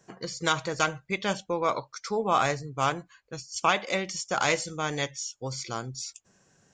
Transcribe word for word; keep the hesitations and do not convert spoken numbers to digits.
ist nach der Sankt Petersburger Oktober-Eisenbahn das zweitälteste Eisenbahnnetz Russlands.